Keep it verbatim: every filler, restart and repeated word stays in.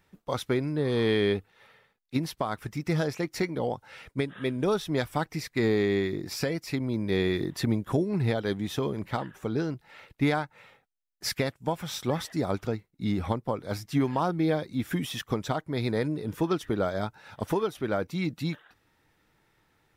super spændende øh, indspark, fordi det havde jeg slet ikke tænkt over. Men, men noget, som jeg faktisk øh, sagde til min, øh, til min kone her, da vi så en kamp forleden, det er, skat, hvorfor slås de aldrig i håndbold? Altså, de er jo meget mere i fysisk kontakt med hinanden, end fodboldspillere er. Og fodboldspillere, de, de